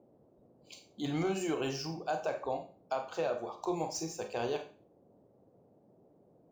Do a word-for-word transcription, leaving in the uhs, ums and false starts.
Il mesure et joue attaquant après avoir commencé sa carrière.